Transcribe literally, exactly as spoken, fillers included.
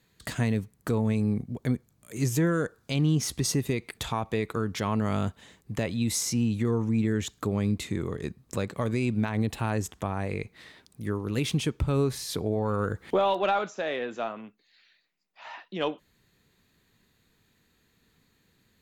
kind of going, I mean, is there any specific topic or genre that you see your readers going to? Or it, like, are they magnetized by your relationship posts or? Well, what I would say is, um, you know,